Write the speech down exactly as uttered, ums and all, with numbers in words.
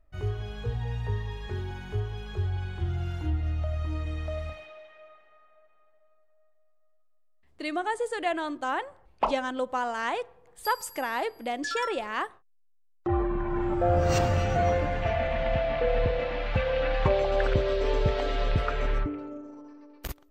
Terima kasih sudah nonton. Jangan lupa like, subscribe, dan share ya.